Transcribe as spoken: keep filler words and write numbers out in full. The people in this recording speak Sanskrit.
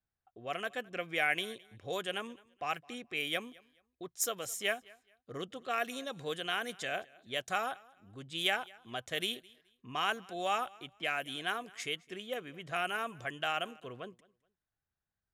वर्णकद्रव्याणि, भोजनं, पार्टीपेयम्, उत्सवस्य, ऋतुकालीनभोजनानि च यथा गुजिया, मथरी, माल्पुआ इत्यादीनां क्षेत्रीयविविधानां भण्डारं कुर्वन्ति।